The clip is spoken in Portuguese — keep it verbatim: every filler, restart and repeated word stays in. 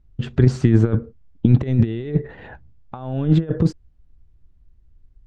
A gente precisa entender aonde é possível